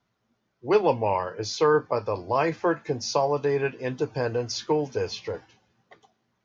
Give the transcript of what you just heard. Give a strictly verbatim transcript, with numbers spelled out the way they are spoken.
Willamar is served by the Lyford Consolidated Independent School District.